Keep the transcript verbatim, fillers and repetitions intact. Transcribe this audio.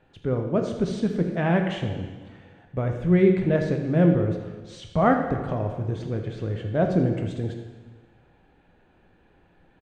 bill. What specific action by three Knesset members sparked the call for this legislation? That's an interesting